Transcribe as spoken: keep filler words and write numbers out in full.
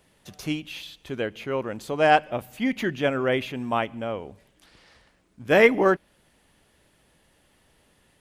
to teach to their children so that a future generation might know. They were